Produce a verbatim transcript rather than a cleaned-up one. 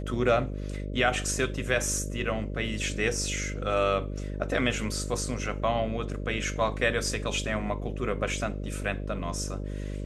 cultura, e acho que se eu tivesse de ir a um país desses, uh, até mesmo se fosse um Japão ou um outro país qualquer, eu sei que eles têm uma cultura bastante diferente da nossa.